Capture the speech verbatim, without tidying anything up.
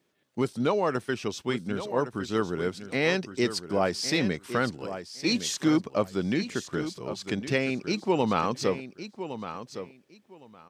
With no artificial sweeteners no or preservatives, sweeteners and or it's glycemic friendly. Glycemic each scoop friendly. of the NutriCrystals contain equal amounts of equal amounts of